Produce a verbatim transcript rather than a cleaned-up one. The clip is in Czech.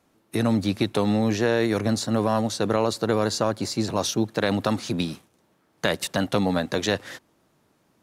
jenom díky tomu, že Jorgensenová mu sebrala sto devadesát tisíc hlasů, které mu tam chybí teď, v tento moment. Takže